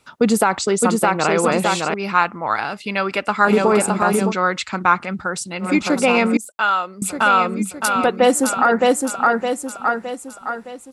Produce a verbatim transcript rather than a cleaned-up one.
which is actually something which is actually that I wish that we had more of. You know, we get the Hardy Boys and Hardy and George come back in person in future games. Um, um, um, but this is our, this is our, this is our, this is our, this is our.